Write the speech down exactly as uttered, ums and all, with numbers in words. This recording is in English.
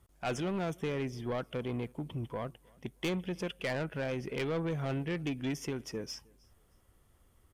As long as there is water in a cooking pot, the temperature cannot rise above a hundred degrees Celsius.